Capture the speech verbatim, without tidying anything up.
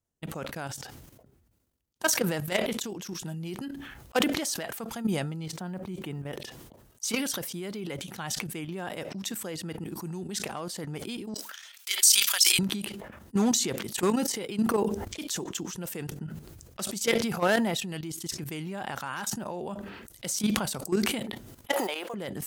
podcast. Der skal være valg i to tusind nitten, og det bliver svært for premierministeren at blive genvalgt. Cirka tre fjerdedele af de græske vælgere er utilfredse med den økonomiske aftale med E U, den Tsipras indgik, nogen siger bliver tvunget til at indgå i to tusind femten. Og specielt de højre nationalistiske vælgere er rasende over, at Tsipras har godkendt, at nabolandet